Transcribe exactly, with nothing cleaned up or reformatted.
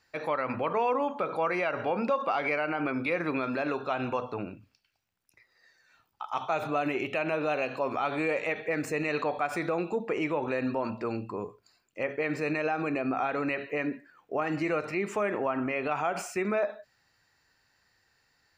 Ekoram bodoru pe Korea bomdo pa agerana memgerdung amla lukan botung. Akasbani itanagara kom age F M channel ko kasi dongku pe igoglen bom tungku. F M channel amune arun F M one oh three point one megahertz sime